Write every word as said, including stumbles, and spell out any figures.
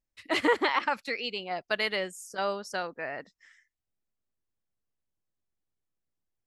after eating it, but it is so, so good.